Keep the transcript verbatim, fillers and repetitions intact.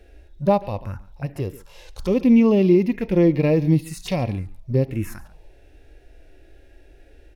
Да, папа. Отец. Кто эта милая леди, которая играет вместе с Чарли? Беатриса.